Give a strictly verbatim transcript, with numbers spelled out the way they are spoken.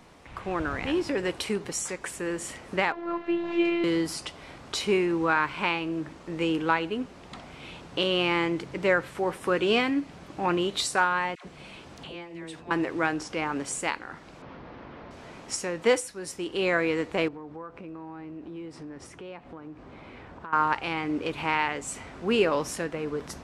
corner in. These are the two basixas that will be used to uh, hang the lighting, and they're four foot in on each side, and there's one that runs down the center. So this was the area that they were working on using the scaffolding, uh, and it has wheels so they would